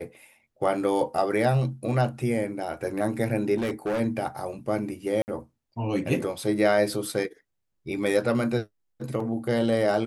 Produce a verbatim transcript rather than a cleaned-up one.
cuando abrían una tienda tenían que rendirle cuenta a un pandillero. Oye, Entonces ya eso se, inmediatamente entró Bukele al